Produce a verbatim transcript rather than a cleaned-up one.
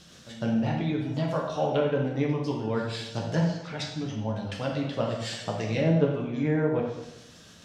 And maybe you've never called out in the name of the Lord, that this Christmas morning, twenty twenty, at the end of the year, when